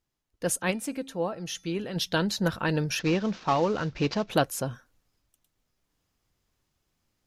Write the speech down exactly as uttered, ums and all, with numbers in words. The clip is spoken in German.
Das einzige Tor im Spiel entstand nach einem schweren Foul an Peter Platzer.